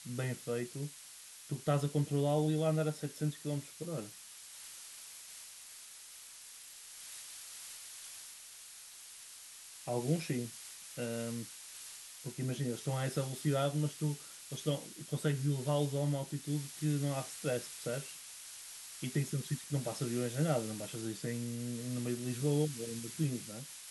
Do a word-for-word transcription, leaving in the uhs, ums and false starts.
bem feito do que estás a controlá-lo e ele andar a setecentos quilómetros por hora. Alguns sim. Um, porque imagina, eles estão a essa velocidade, mas tu eles estão, consegues elevá-los a uma altitude que não há stress, percebes? E tem sempre sítios que não passa aviões nem nada, não baixas isso em, no meio de Lisboa ou em Bertins, não é?